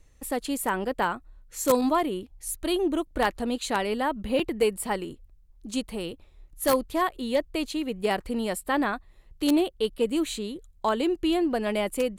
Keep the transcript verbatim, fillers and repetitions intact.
प्रवासाची सांगता सोमवारी स्प्रिंग ब्रूक प्राथमिक शाळेला भेट देत झाली, जिथे चौथ्या इयत्तेची विद्यार्थिनी असताना तिने एके दिवशी ऑलिम्पियन बनण्याचे